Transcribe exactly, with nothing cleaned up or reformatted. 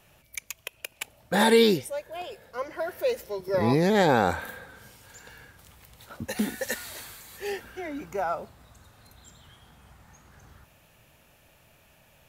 Maddie! It's like, wait, I'm her faithful girl. Yeah. Here you go.